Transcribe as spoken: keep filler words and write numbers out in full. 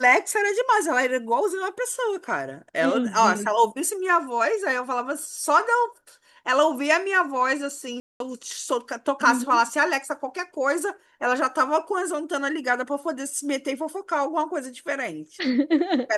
Alexa era demais, ela era igualzinha uma pessoa, cara. Ela, ó, se Uhum. ela ouvisse minha voz, aí eu falava só de eu, ela ouvia a minha voz assim, eu so- tocasse, Uhum. falasse Alexa, qualquer coisa, ela já tava com as antenas ligadas pra poder se meter e fofocar alguma coisa diferente.